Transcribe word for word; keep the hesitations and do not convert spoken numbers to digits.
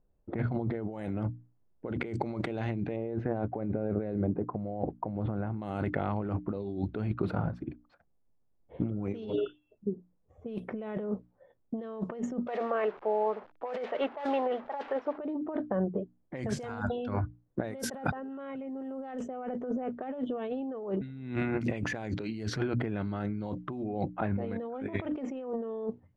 Que es como que bueno, porque como que la gente se da cuenta de realmente cómo, cómo son las marcas o los productos y cosas así. O sea, muy bueno. Sí, sí, claro. No, pues súper mal por, por eso. Y también el trato es súper importante. O sea, si a mí Exacto, me exacto. tratan mal en un lugar, sea barato, sea caro, yo ahí no vuelvo. Mm, exacto, y eso es lo que la man no tuvo al Ahí no momento vuelvo de... porque si uno